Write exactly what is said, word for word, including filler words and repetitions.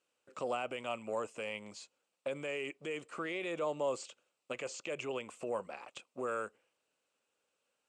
collabing on more things, and they they've created almost like a scheduling format where